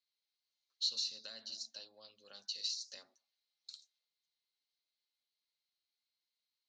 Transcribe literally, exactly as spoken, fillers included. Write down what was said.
sociedade de Taiwan durante esse tempo.